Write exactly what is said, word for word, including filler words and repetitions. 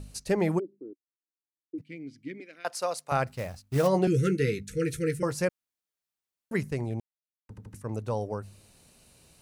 It's Timmy Whitford, King's Give Me the Hot Sauce podcast. The all-new Hyundai twenty twenty-four, everything you need from the dull work.